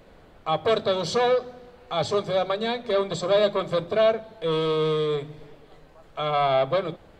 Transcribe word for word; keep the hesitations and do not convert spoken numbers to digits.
a Porta do Sol ás once da mañá, que é onde se vai a concentrar eh, a, bueno,